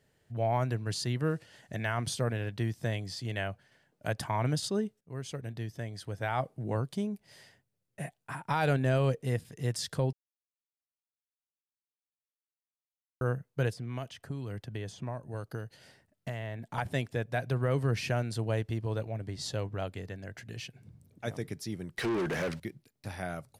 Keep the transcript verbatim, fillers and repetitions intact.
wand and receiver, and now I'm starting to do things, you know, autonomously. We're starting to do things without working. I, I don't know if it's cold, but it's much cooler to be a smart worker. And I think that, that the Rover shuns away people that want to be so rugged in their tradition. I think it's even cooler to have good, to have